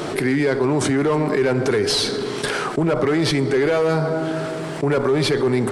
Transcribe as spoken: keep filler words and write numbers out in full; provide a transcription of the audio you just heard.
Escribía con un fibrón, eran tres. Una provincia integrada, una provincia con